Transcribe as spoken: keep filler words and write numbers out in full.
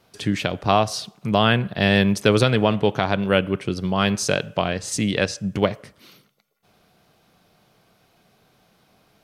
Too Shall Pass line. And there was only one book I hadn't read, which was Mindset by C S Dweck.